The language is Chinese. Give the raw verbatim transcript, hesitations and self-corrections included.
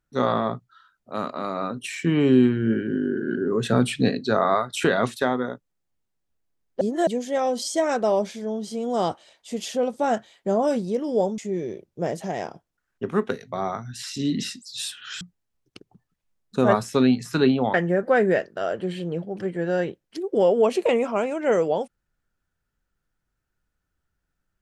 个呃呃，去我想想去哪家？去 F 家呗。一呢就是要下到市中心了，去吃了饭，然后一路往去买菜呀。也不是北吧，西西对吧？四零四零一往。感觉怪远的，就是你会不会觉得，就是我我是感觉好像有点儿往